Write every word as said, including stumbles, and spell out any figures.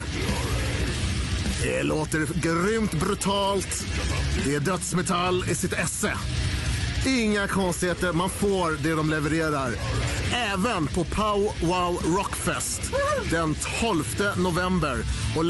Det låter grymt brutalt. Det är dödsmetall i sitt esse. Inga konstigheter, man får det de levererar. Även på Pow Wow Rockfest den tolfte november. Och